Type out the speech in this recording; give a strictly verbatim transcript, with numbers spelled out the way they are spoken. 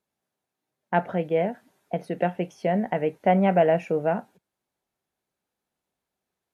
Après-guerre, elle se perfectionne avec Tania Balachova.